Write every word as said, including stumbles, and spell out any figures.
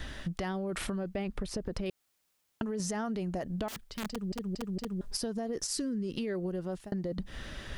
downward from a bank precipitation, resounding that dark tinted so that it soon the ear would have offended.